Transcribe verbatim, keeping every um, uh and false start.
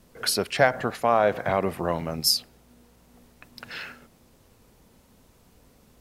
of chapter five out of Romans.